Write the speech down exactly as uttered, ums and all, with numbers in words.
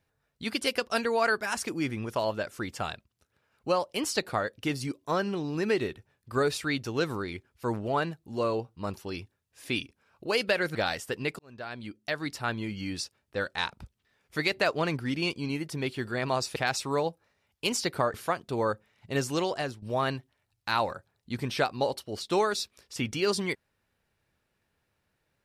You could take up underwater basket weaving with all of that free time. Well, Instacart gives you unlimited grocery delivery for one low monthly fee. Way better, guys, that nickel and dime you every time you use their app. Forget that one ingredient you needed to make your grandma's casserole? Instacart front door in as little as one hour. You can shop multiple stores, see deals in your